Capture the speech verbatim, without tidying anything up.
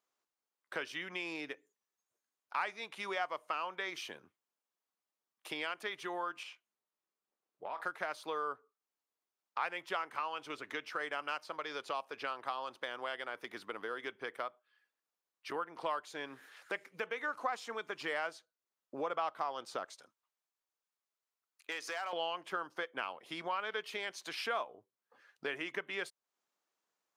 Because you need, I think you have a foundation. Keontae George, Walker Kessler. I think John Collins was a good trade. I'm not somebody that's off the John Collins bandwagon. I think has been a very good pickup. Jordan Clarkson. The, the bigger question with the Jazz, what about Colin Sexton? Is that a long-term fit now? He wanted a chance to show that he could be a